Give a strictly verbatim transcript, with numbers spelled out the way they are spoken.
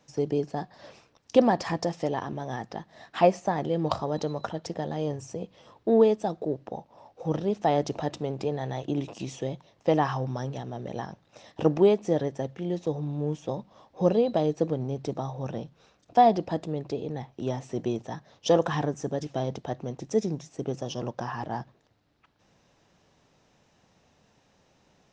sebetsa ke mathata fela a mangata. Haesale mokga wa Democratic Alliance o etsa kopo hore fire department ena na e lokiswe fela ha o mang ya mamelang. Re boetse re etsa piletso ho mmuso hore ba etse bonnete ba hore fire department ena ya sebetsa jwalo ka ha re tseba di fire department tse ding di sebetsa jwalo ka hara